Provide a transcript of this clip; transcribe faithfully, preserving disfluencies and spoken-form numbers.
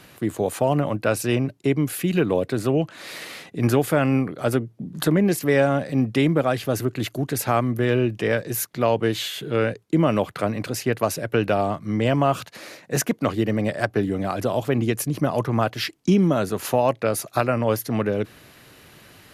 wie vor vorne und das sehen eben viele Leute so. Insofern, also zumindest wer in dem Bereich was wirklich Gutes haben will, der ist, glaube ich, immer noch daran interessiert, was Apple da mehr macht. Es gibt noch jede Menge Apple-Jünger, also auch wenn die jetzt nicht mehr automatisch immer sofort das allerneueste Modell